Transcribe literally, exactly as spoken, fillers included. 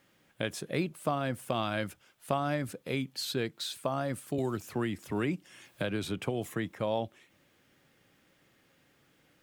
That's eight five five, five eight six, five four three three. That is a toll-free call.